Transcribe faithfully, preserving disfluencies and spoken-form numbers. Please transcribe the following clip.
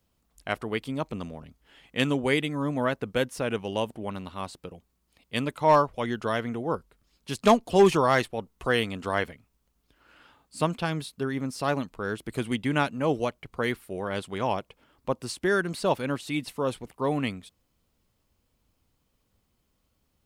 after waking up in the morning, in the waiting room or at the bedside of a loved one in the hospital, in the car while you're driving to work. Just don't close your eyes while praying and driving. Sometimes they're even silent prayers because we do not know what to pray for as we ought, but the Spirit Himself intercedes for us with groanings